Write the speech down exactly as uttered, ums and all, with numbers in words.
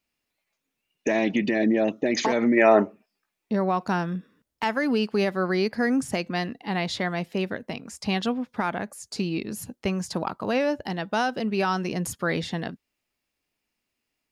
Thank you, Danielle. Thanks for oh, having me on. You're welcome. Every week we have a recurring segment and I share my favorite things, tangible products to use, things to walk away with, and above and beyond the inspiration of